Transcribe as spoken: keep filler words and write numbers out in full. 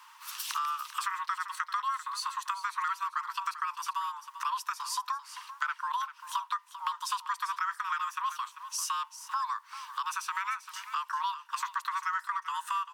Los resultados receptores, los sustantes universos con trescientos cuarenta y siete entrevistas in situ para cubrir ciento veintiséis puestos de trabajo en el área de servicios. Se pudo en esa semana cubrir esos puestos de trabajo, lo que dice